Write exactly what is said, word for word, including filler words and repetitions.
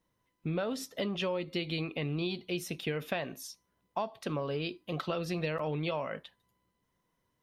Most enjoy digging and need a secure fence, optimally enclosing their own yard.